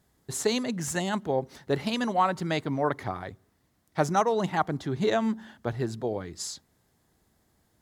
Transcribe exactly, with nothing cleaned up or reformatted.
The same example that Haman wanted to make of Mordecai has not only happened to him, but his boys.